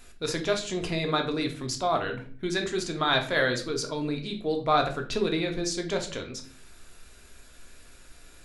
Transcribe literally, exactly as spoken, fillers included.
The suggestion came, I believe, from Stoddard, whose interest in my affairs was only equaled by the fertility of his suggestions.